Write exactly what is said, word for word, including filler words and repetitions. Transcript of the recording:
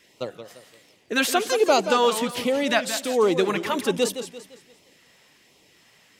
And there's something about those who carry that story that when it comes to this